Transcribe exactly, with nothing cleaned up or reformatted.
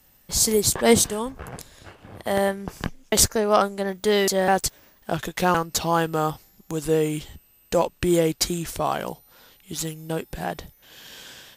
a silly space storm. Um, basically what I'm going to do is add like a countdown timer with a .bat file using Notepad.